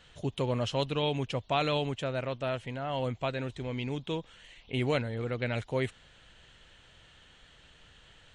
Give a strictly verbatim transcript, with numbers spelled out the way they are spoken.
justo con nosotros, muchos palos, muchas derrotas al final o empate en el último minuto. Y bueno, yo creo que en Alcoy